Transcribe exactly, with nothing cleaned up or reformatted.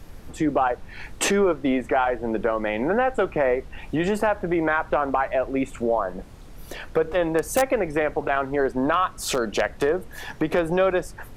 to by two of these guys in the domain, and that's okay. You just have to be mapped on by at least one. But then the second example down here is not surjective, because notice